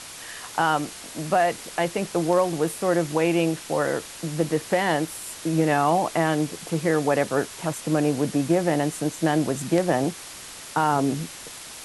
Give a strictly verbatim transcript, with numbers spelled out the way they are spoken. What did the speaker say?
Um, but I think the world was sort of waiting for the defense, you know, and to hear whatever testimony would be given. And since none was given, um,